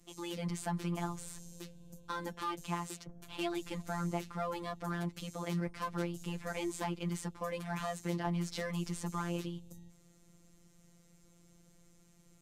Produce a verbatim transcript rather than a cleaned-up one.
It lead into something else. On the podcast, Haley confirmed that growing up around people in recovery gave her insight into supporting her husband on his journey to sobriety.